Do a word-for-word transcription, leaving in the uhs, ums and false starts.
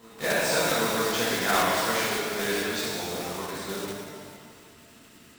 Yeah, it's definitely worth checking out, especially if it is reasonable and the work is good.